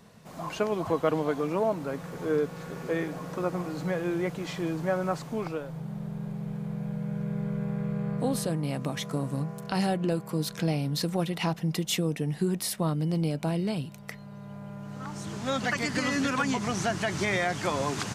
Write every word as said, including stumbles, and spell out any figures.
przewodu pokarmowego, żołądek, poza tym jakieś zmiany na skórze. Also near Boszkowo, I heard locals' claims of what had happened to children who had swum in the nearby lake. No takie normalnie po prostu takie jako